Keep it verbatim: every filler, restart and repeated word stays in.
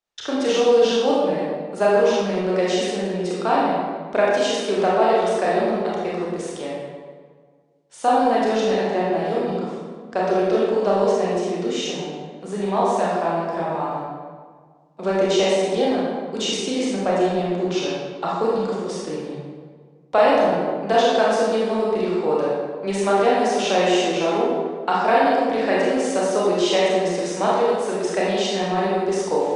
Слишком тяжелые животные, загруженные многочисленными тюками, практически утопали в раскаленном от пекла песке. Самый надежный отряд наемников, который только удалось найти ведущему, занимался охраной каравана. В этой части Йена участились нападения буджи, охотников пустыни. Поэтому даже к концу дневного перехода, несмотря на сушающую жару, охранникам приходилось с особой тщательностью всматриваться в бесконечное марево песков,